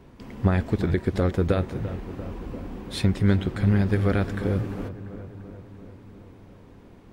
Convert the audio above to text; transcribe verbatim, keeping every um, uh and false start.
mai acută decât altă dată. Sentimentul că nu e adevărat, că